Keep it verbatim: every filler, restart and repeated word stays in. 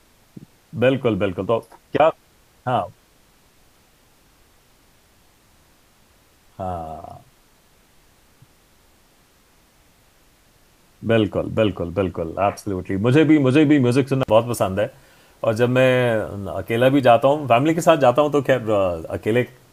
बिल्कुल बिल्कुल। तो क्या? हाँ हाँ, बिल्कुल बिल्कुल बिल्कुल, एब्सोल्युटली। मुझे भी मुझे भी म्यूजिक सुनना बहुत पसंद है। और जब मैं अकेला भी जाता हूँ, फैमिली के साथ जाता हूँ तो खैर अ, अकेले